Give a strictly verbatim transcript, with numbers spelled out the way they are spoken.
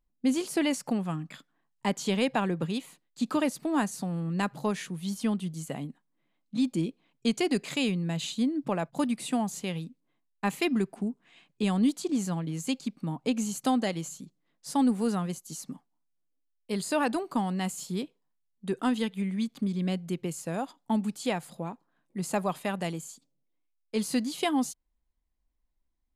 Mais il se laisse convaincre, attiré par le brief qui correspond à son approche ou vision du design. L'idée était de créer une machine pour la production en série, à faible coût et en utilisant les équipements existants d'Alessi, sans nouveaux investissements. Elle sera donc en acier de un virgule huit millimètres d'épaisseur, embouti à froid, le savoir-faire d'Alessi. Elle se différencie